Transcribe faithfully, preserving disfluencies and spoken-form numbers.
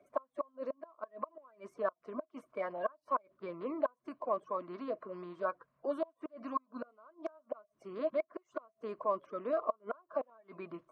İstasyonlarında araba muayenesi yaptırmak isteyen araç sahiplerinin lastik kontrolleri yapılmayacak. Uzun süredir uygulanan yaz lastiği ve kış lastiği kontrolü alınan kararla birlikte